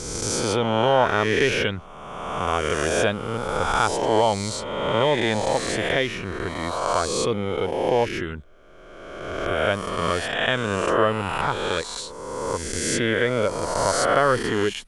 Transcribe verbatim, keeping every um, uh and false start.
some more ambition, the resentment for past wrongs, nor the intoxication produced by sudden good fortune, prevent the most eminent Roman Catholics from perceiving that the prosperity which